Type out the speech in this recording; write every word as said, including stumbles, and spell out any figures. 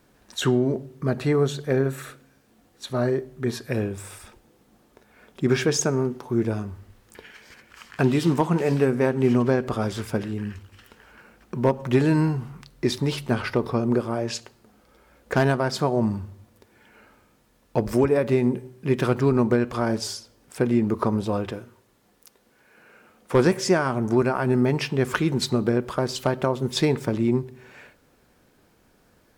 zu Matthäus elf, zwei bis elf. Liebe Schwestern und Brüder, an diesem Wochenende werden die Nobelpreise verliehen. Bob Dylan ist nicht nach Stockholm gereist. Keiner weiß warum, obwohl er den Literaturnobelpreis verliehen bekommen sollte. Vor sechs Jahren wurde einem Menschen der Friedensnobelpreis zweitausendzehn verliehen,